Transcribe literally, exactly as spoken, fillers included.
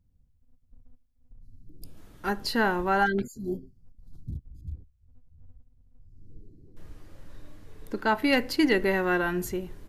अच्छा, वाराणसी। तो काफी अच्छी जगह है वाराणसी।